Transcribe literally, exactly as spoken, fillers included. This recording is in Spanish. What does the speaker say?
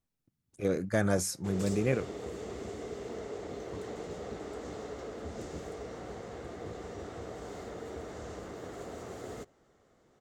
eh, ganas muy buen dinero.